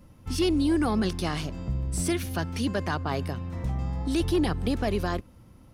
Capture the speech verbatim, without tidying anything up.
ये new normal क्या है सिर्फ वक्त ही बता पाएगा, लेकिन अपने परिवार